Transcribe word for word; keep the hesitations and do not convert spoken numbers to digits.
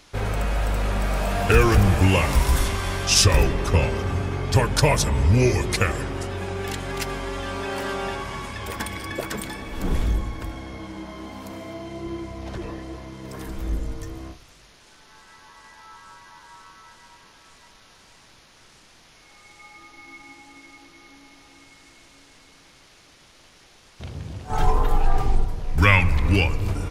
Erron Black, Shao Kahn, Tarkatan War Camp. Round one.